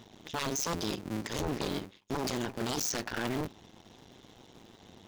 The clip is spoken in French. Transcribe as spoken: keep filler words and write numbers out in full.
Trail City, Greenville, Indianapolis, Sacramento.